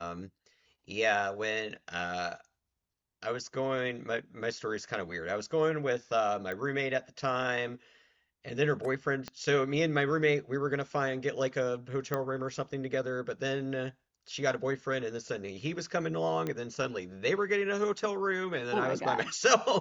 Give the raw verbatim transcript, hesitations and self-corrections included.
Um, yeah, when uh, I was going, my my story's kind of weird. I was going with uh, my roommate at the time, and then her boyfriend. So me and my roommate, we were gonna find get like a hotel room or something together. But then uh, she got a boyfriend, and then suddenly he was coming along, and then suddenly they were getting a hotel room, and then Oh I my was by gosh. myself.